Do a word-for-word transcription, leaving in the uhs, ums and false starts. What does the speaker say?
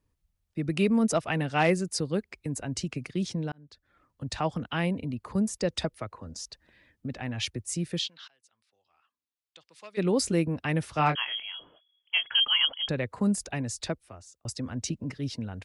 Wir begeben uns auf eine Reise zurück ins antike Griechenland und tauchen ein in die Kunst der Töpferkunst mit einer spezifischen Halsamphora. Doch bevor wir loslegen, eine Frage unter der Kunst eines Töpfers aus dem antiken Griechenland.